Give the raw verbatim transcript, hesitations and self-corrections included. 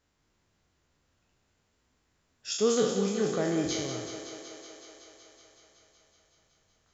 что за хуйню колечила